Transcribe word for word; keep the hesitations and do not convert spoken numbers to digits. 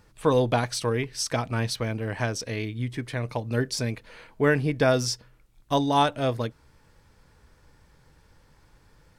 For a little backstory, Scott Niswander has a YouTube channel called NerdSync, wherein he does a lot of like